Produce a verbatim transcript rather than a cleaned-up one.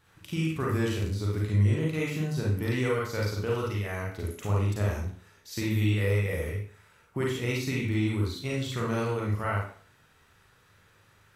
Key provisions of the Communications and Video Accessibility Act of twenty ten, C V A A, which A C B was instrumental in crafting.